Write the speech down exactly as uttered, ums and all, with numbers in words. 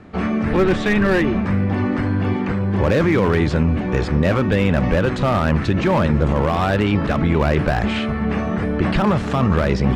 for the scenery. Whatever your reason, there's never been a better time to join the Variety W A Bash. Become a fundraising